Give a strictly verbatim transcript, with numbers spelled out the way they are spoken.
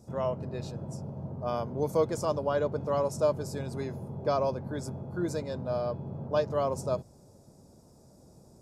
throttle conditions. Um, we'll focus on the wide open throttle stuff as soon as we've got all the cruise, cruising and uh, light throttle stuff.